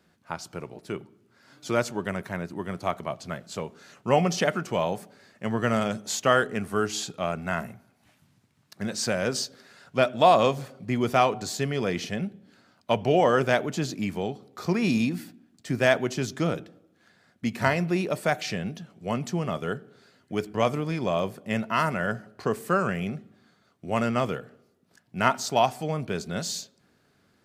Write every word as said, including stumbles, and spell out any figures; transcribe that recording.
hospitable too. So that's what we're going to kind of we're going to talk about tonight. So Romans chapter twelve, and we're going to start in verse uh, nine. And it says, "Let love be without dissimulation, abhor that which is evil, cleave to that which is good. Be kindly affectioned one to another with brotherly love and honor, preferring one another, not slothful in business,